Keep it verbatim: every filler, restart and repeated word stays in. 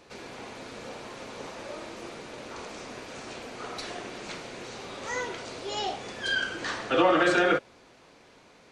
I don't want to miss anything.